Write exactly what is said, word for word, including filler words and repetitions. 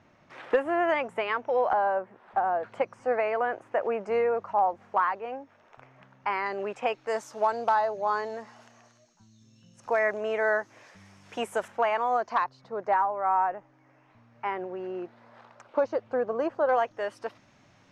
This is an example of uh, tick surveillance that we do called flagging. And we take this one by one square meter piece of flannel attached to a dowel rod, and we push it through the leaf litter like this to